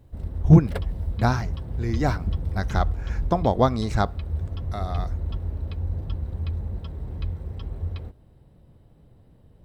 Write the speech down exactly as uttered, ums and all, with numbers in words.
หุ้นได้หรือยังนะครับต้องบอกว่างี้ครับ